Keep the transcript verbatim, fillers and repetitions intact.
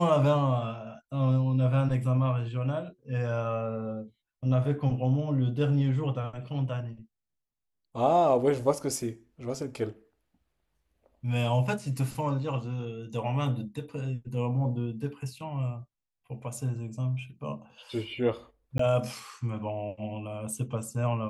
on avait un, un- on avait un examen régional et euh, on avait comme vraiment le dernier jour d'un camp d'année. Ah, ouais, je vois ce que c'est. Je vois c'est lequel. Mais en fait, ils te font lire de- des romans de, dépré- des romans de dépression euh, pour passer les examens, je sais pas. Je te jure. Bah, pff, mais bon, on l'a, c'est passé, on l'a